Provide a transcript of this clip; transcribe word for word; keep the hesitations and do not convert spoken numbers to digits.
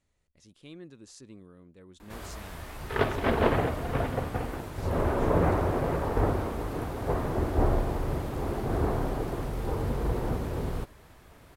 As he came into the sitting room, there was no sound.